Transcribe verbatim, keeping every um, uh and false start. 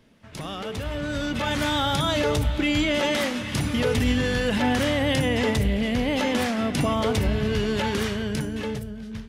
पागल बनायो प्रिय यो दिल है रे पागल।